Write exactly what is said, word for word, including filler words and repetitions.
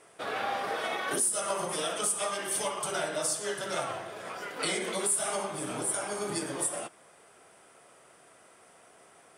We stand up for me. I'm just having fun tonight. I swear to God. Hey, we stand up for me. We stand up for me.